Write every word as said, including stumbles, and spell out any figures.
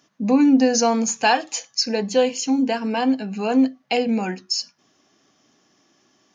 Bundesanstalt sous la direction d'Hermann von Helmholtz.